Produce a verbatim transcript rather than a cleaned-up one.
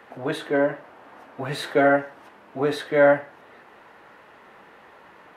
whisker, whisker, whisker.